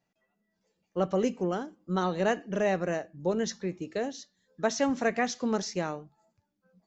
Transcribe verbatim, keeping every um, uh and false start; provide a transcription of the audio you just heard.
La pel·lícula, malgrat rebre bones crítiques, va ser un fracàs comercial.